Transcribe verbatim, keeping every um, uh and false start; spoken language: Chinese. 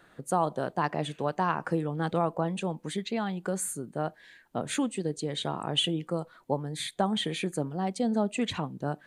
造的大概是多大，可以容纳多少观众，不是这样一个死的呃数据的介绍，而是一个我们是当时是怎么来建造剧场的，